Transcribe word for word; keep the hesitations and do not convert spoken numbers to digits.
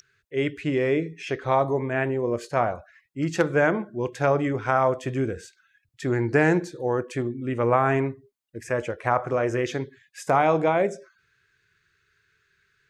A P A Chicago Manual of Style. Each of them will tell you how to do this. To indent or to leave a line, et cetera. Capitalization. Style guides